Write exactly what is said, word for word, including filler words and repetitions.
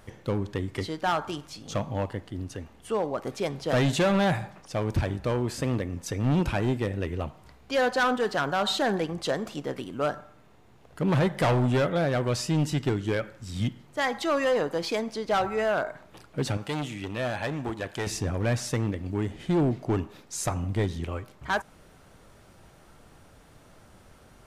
到地極，直到地極，作我嘅見證，做我的見證。第二章呢，就提到聖靈整體嘅嚟臨。第二章就講到聖靈整體的理論。咁喺舊約呢，有個先知叫約珥，在舊約有個先知叫約珥，佢曾經預言呢，喺末日嘅時候呢，聖靈會澆灌神嘅兒女。他